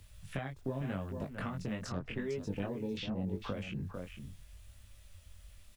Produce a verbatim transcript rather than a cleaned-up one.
Fact well known that continents are periods of elevation and depression.